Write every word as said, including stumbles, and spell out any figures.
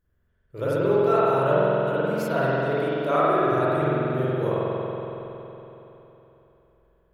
गज़लों का आरंभ अरबी साहित्य की काव्य विधा के रूप में हुआ।